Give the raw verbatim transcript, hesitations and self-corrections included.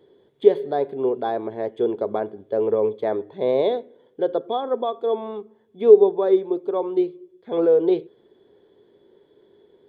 chết đại khnu đại mà hai chôn cả ban từng tầng rong chạm thế là tập phá ra bao crom dù bao vây mười crom đi thằng lợn đi